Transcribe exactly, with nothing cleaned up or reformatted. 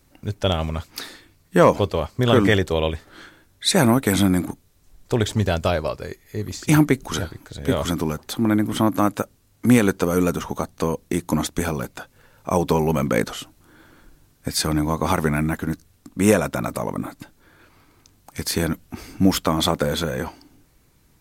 nyt tänä aamuna Joo, kotoa. Millainen kyllä. keli tuolla oli? Sehän on oikein sellainen niin kuin... Tuliko mitään taivaalta? Ei, ei vissiin. Ihan pikkusen. Pikkusen, pikkusen tulee. Semmoinen niin kuin sanotaan, että miellyttävä yllätys, kun katsoo ikkunasta pihalle, että auto on lumenpeitossa. Että se on niin kuin aika harvinainen näkynyt vielä tänä talvena. Että, että siihen mustaan sateeseen jo